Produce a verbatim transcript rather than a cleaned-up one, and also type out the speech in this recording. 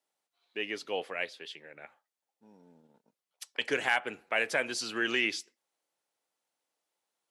Biggest goal for ice fishing right now. Hmm. It could happen by the time this is released.